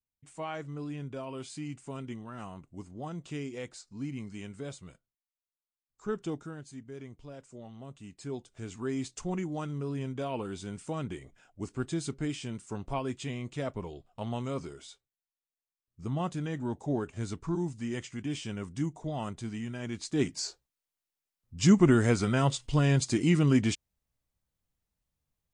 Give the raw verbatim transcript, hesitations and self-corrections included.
five million dollars seed funding round with one K X leading the investment. Cryptocurrency betting platform Monkey Tilt has raised twenty-one million dollars in funding, with participation from Polychain Capital, among others. The Montenegro court has approved the extradition of Do Kwon to the United States. Jupiter has announced plans to evenly distribute